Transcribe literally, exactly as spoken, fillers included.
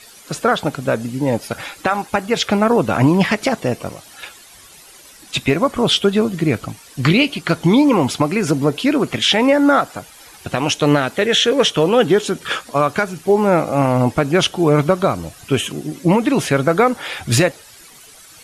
Это страшно, когда объединяются. Там поддержка народа, они не хотят этого. Теперь вопрос, что делать грекам? Греки как минимум смогли заблокировать решение НАТО. Потому что НАТО решило, что оно держит, оказывает полную поддержку Эрдогану. То есть умудрился Эрдоган взять